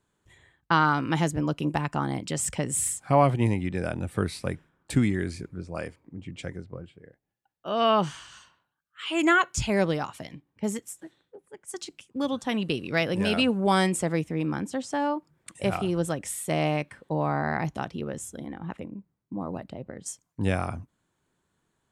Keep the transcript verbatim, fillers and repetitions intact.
Um, my husband looking back on it just because. How often do you think you did that in the first like two years of his life? Would you check his blood sugar? Oh, I not terribly often because it's like, it's like such a little tiny baby, right? Like yeah. maybe once every three months or so yeah. if he was like sick or I thought he was, you know, having more wet diapers. Yeah.